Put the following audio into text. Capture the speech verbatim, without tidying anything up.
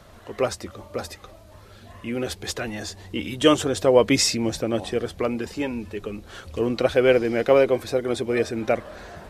con plástico, plástico. Y unas pestañas. Y, y Johnson está guapísimo esta noche, resplandeciente, con, con un traje verde. Me acaba de confesar que no se podía sentar